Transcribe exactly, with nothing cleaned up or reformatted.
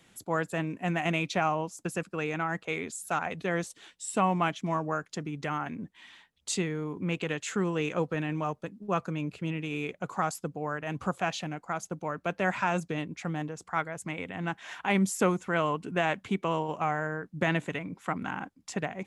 sports and, and the N H L specifically in our case side, there's so much more work to be done to make it a truly open and wel- welcoming community across the board and profession across the board. But there has been tremendous progress made. And I am so thrilled that people are benefiting from that today.